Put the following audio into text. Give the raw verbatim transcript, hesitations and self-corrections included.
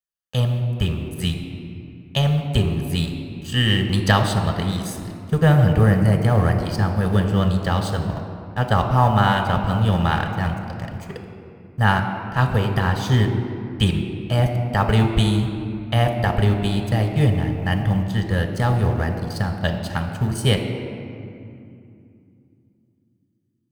em tìm gì？em tìm gì是你找什么的意思，就跟很多人在交友软体上会问说你找什么，要找炮吗？找朋友吗？这样子的感觉。那他回答是tìm F W B。F W B 在越南男同志的交友软体上很常出现。